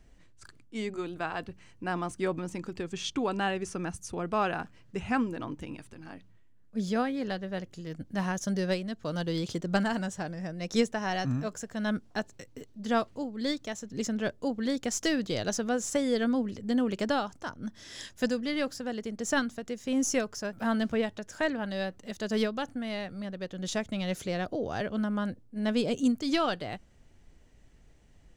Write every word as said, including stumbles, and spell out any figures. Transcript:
är ju guld värd när man ska jobba med sin kultur och förstå när är vi som mest sårbara. Det händer någonting efter den här. Och jag gillade verkligen det här som du var inne på när du gick lite bananas här nu, Henrik. Just det här att mm. också kunna att dra olika, alltså liksom dra olika studier. Alltså vad säger de ol- den olika datan? För då blir det också väldigt intressant, för att det finns ju också handen på hjärtat själv här nu att efter att ha jobbat med medarbetarundersökningar i flera år och när man när vi inte gör det